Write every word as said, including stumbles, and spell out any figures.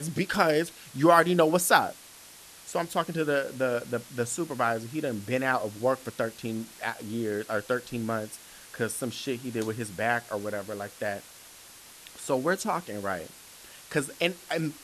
because you already know what's up. So I'm talking to the, the, the, the supervisor. He done been out of work for thirteen years or thirteen months because some shit he did with his back or whatever like that. So we're talking, right? Because, and, and